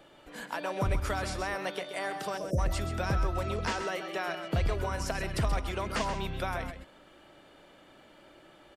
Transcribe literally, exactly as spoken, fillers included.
I don't wanna crash land like an airplane. Want you back, but when you act like that, like a one-sided talk, you don't call me back.